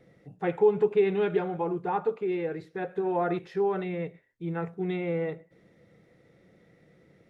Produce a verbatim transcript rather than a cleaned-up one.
Fai conto che noi abbiamo valutato che rispetto a Riccione in alcune